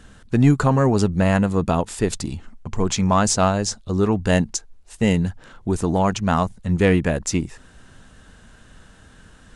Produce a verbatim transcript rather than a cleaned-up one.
The newcomer was a man of about fifty, approaching my size, a little bent, thin, with a large mouth and very bad teeth.